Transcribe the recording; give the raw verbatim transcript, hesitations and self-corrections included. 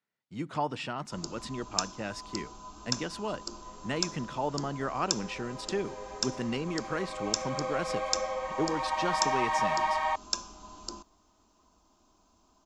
You call the shots on what's in your podcast queue. And guess what? Now you can call them on your auto insurance too with the Name Your Price tool from Progressive. It works just the way it sounds.